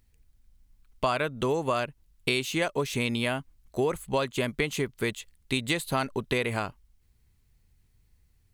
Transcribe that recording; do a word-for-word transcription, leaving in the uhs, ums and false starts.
ਭਾਰਤ ਦੋ ਵਾਰ Asia Oceania korfball championship ਵਿੱਚ ਤੀਜੇ ਸਥਾਨ ਉੱਤੇ ਰਿਹਾ।